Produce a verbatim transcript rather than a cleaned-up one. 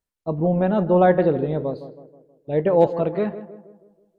अब रूम में ना दो लाइटें जल रही हैं, बस लाइटें ऑफ करके